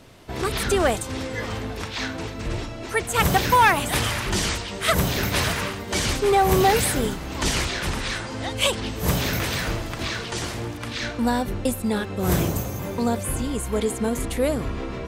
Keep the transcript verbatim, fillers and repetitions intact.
Let's do it! Protect the forest! Ha! No mercy! Hey! Love is not blind. Love sees what is most true.